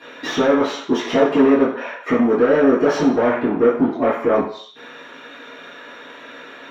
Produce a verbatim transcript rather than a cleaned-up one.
service was calculated from the day they disembarked in Britain or France.